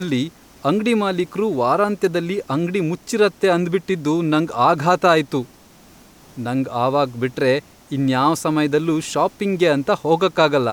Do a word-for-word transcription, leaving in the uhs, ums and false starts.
ಅಲ್ಲಿ ಅಂಗ್ಡಿ ಮಾಲೀಕ್ರು ವಾರಾಂತ್ಯದಲ್ಲಿ ಅಂಗ್ಡಿ ಮುಚ್ಚಿರತ್ತೆ ಅಂದ್ಬಿಟಿದ್ದು ನಂಗ್ ಆಘಾತ ಆಯ್ತು. ನಂಗ್ ಆವಾಗ್ ಬಿಟ್ರೆ ಇನ್ಯಾವ್ ಸಮಯ್ದಲ್ಲೂ ಷಾಪಿಂಗ್ಗೆ ಅಂತ ಹೋಗಕ್ಕಾಗಲ್ಲ.